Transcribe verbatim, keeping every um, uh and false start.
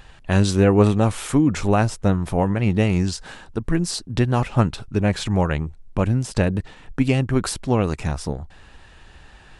As there was enough food to last them for many days, the prince did not hunt the next morning, but instead began to explore the castle.